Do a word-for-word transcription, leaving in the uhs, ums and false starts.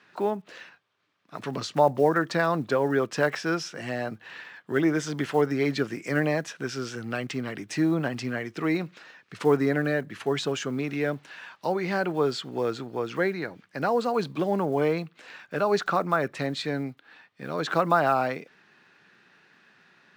Cool. I'm from a small border town, Del Rio, Texas, and really this is before the age of the internet. This is in nineteen ninety-two, nineteen ninety-three, before the internet, before social media. All we had was was was radio, and I was always blown away. It always caught my attention. It always caught my eye.